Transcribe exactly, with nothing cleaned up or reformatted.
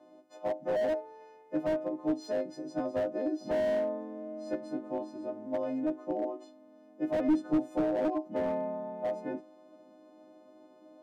Up there, if I've got chord six, it sounds like this. Six, of course, is a minor chord. If I use chord four, that's good.